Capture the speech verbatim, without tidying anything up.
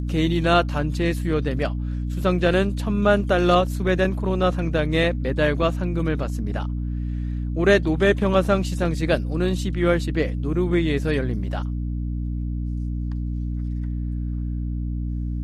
개인이나 단체에 수여되며 수상자는 천만 달러 스웨덴 코로나 상당의 메달과 상금을 받습니다. 올해 노벨 평화상 시상식은 오는 십이월 십일 노르웨이에서 열립니다.